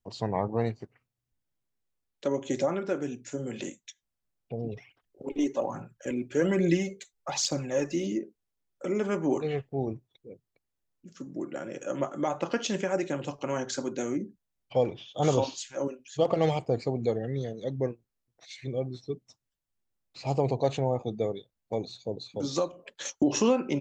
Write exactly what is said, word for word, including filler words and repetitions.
اصلا عجباني الفكره. طب اوكي، تعال نبدا بالبريمير ليج. جميل. وليه؟ طبعا البريمير ليج احسن نادي ليفربول. ليفربول. ليفربول يعني ما, ما اعتقدش ان في حد كان متوقع ان هو يكسبوا الدوري خالص، انا بس خالص من اول. اتوقع انهم حتى يكسبوا الدوري، يعني يعني اكبر مكتشفين ارض سلوت، بس حتى ما توقعتش ان هو ياخد الدوري يعني. خالص خالص خالص. بالظبط، وخصوصا ان